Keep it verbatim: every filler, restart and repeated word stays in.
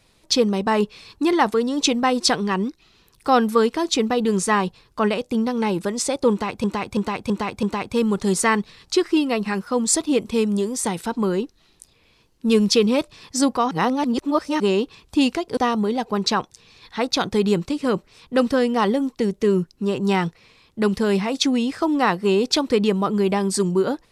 trên máy bay, nhất là với những chuyến bay chặng ngắn. Còn với các chuyến bay đường dài, có lẽ tính năng này vẫn sẽ tồn tại thêm tại thêm tại thêm tại thêm tại thêm một thời gian trước khi ngành hàng không xuất hiện thêm những giải pháp mới. Nhưng trên hết, dù có ngã ngắt nhức nguốc ghế thì cách ư ta mới là quan trọng. Hãy chọn thời điểm thích hợp, đồng thời ngả lưng từ từ, nhẹ nhàng. Đồng thời hãy chú ý không ngả ghế trong thời điểm mọi người đang dùng bữa.